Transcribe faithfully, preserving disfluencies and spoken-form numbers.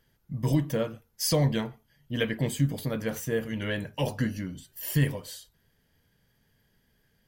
Brutal, sanguin, il avait conçu pour son adversaire une haine orgueilleuse, féroce.